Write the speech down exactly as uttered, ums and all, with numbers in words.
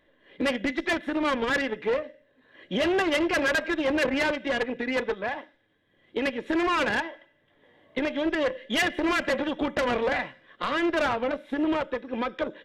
இன்னைக்கு digital cinema மாறி இருக்கு. என்ன எங்க நடக்குது, என்ன ரியாலிட்டியா இருக்குன்னு தெரியறது இல்ல. இன்னைக்கு சினிமால இன்னைக்கு வந்து ஏன் சினிமா தியேட்டருக்கு கூட்டம் வரல? ஆந்திராவில் சினிமா தியேட்டருக்கு மக்கள்